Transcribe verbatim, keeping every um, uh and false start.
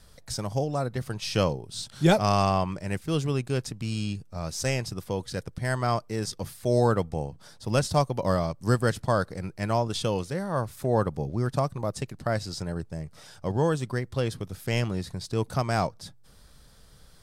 and a whole lot of different shows. Yep. Um, and it feels really good to be uh, saying to the folks that the Paramount is affordable. So let's talk about or, uh, River Edge Park and, and all the shows. They are affordable. We were talking about ticket prices and everything. Aurora is a great place where the families can still come out